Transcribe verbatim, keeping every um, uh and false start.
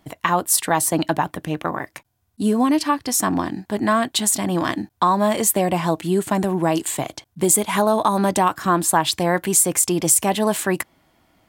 without stressing about the paperwork. You want to talk to someone, but not just anyone. Alma is there to help you find the right fit. Visit hello alma dot com slash therapy sixty to schedule a free